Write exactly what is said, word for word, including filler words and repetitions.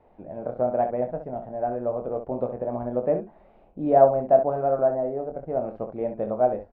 en el restaurante La Creencia, sino en general en los otros puntos que tenemos en el hotel, y aumentar pues el valor añadido que perciban nuestros clientes locales.